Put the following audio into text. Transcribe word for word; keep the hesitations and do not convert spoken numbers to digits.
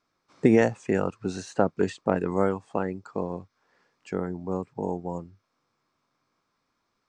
The airfield was established by the Royal Flying Corps during World War One.